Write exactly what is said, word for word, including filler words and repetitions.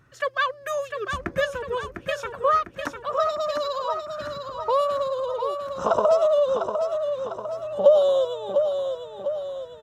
It's about New You, miserable piece of crap, piece of crap. Oh, oh, oh, oh, oh.